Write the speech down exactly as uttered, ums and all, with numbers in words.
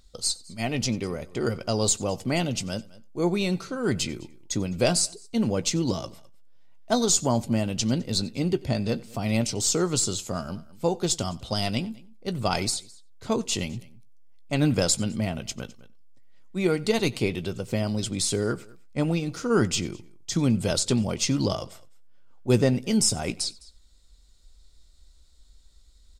Managing Director of Ellis Wealth Management, where we encourage you to invest in what you love. Ellis Wealth Management is an independent financial services firm focused on planning, advice, coaching, and investment management. We are dedicated to the families we serve, and we encourage you to invest in what you love. Within Insights,